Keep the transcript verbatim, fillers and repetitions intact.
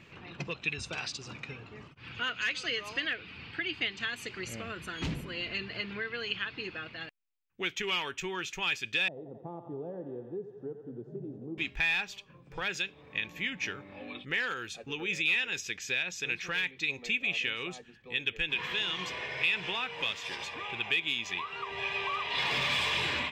I booked it as fast as I could. Uh, actually, it's been a pretty fantastic response, yeah. honestly, and, and we're really happy about that. With two-hour tours twice a day, the popularity of this trip to the city's movie past, present, and future mirrors Louisiana's success in attracting T V shows, independent films, and blockbusters to the Big Easy.